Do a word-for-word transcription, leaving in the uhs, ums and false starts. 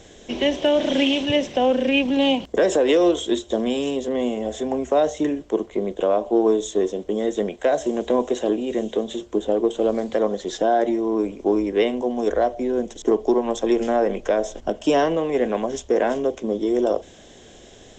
Está horrible, está horrible. Gracias a Dios, este, a mí se me hace muy fácil porque mi trabajo pues, se desempeña desde mi casa y no tengo que salir, entonces pues salgo solamente a lo necesario y voy y vengo muy rápido, entonces procuro no salir nada de mi casa. Aquí ando, miren, nomás esperando a que me llegue la...